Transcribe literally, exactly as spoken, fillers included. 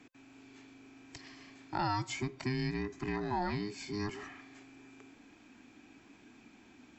а четыре прямой эфир.